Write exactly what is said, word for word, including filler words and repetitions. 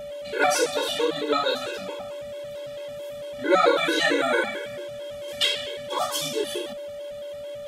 l'acceptation du bien-être. La deuxième partie de ce